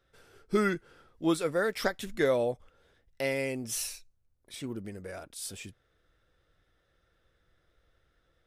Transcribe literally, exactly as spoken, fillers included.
who was a very attractive girl, and she would have been about, so she's